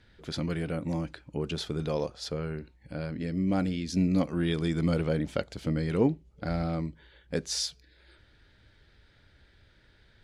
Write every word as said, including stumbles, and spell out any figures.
for somebody I don't like or just for the dollar. So, uh, yeah, money is not really the motivating factor for me at all. Um, it's